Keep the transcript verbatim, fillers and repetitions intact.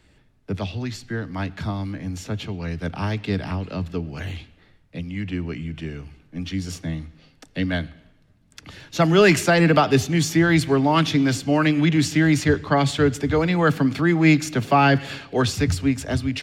that the Holy Spirit might come in such a way that I get out of the way and you do what you do. In Jesus' name, amen. So I'm really excited about this new series we're launching this morning. We do series here at Crossroads that go anywhere from three weeks to five or six weeks as we